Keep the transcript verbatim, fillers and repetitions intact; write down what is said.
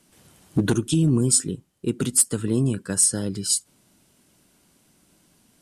Другие мысли и представления касались.